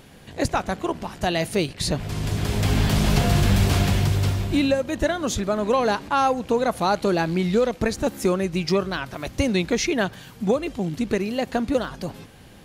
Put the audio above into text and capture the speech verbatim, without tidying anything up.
è stata accroppata l'F X. Il veterano Silvano Grola ha autografato la miglior prestazione di giornata, mettendo in cascina buoni punti per il campionato.